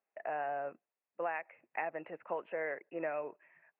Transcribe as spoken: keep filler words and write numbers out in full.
uh, Black Adventist culture, you know,